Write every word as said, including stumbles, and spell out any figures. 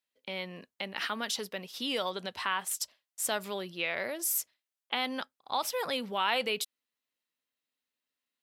in and how much has been healed in the past several years, and ultimately why they